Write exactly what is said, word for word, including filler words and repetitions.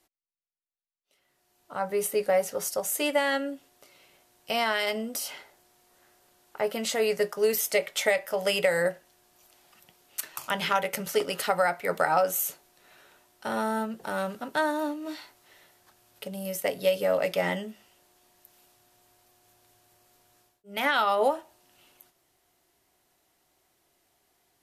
Obviously you guys will still see them. And I can show you the glue stick trick later on how to completely cover up your brows. Um, um, um, um. Gonna use that Yayo again. Now,